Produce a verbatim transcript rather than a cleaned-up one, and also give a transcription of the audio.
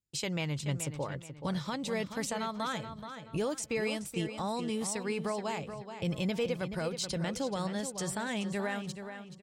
Management support, one hundred percent online. You'll experience the all-new Cerebral Way, an innovative approach to mental wellness designed around